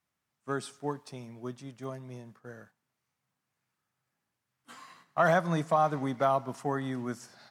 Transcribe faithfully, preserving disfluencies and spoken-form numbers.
verse fourteen. Would you join me in prayer? Our Heavenly Father, we bow before you with